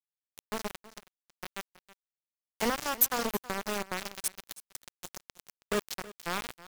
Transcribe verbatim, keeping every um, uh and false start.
And I'm not telling you